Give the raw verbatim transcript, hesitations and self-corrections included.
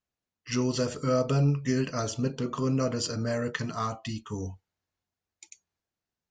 Joseph Urban gilt als Mitbegründer des American Art Deco.